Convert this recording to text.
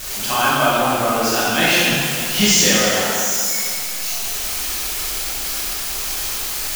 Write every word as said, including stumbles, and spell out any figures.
Time by Warner Brothers Animation, Hysteria.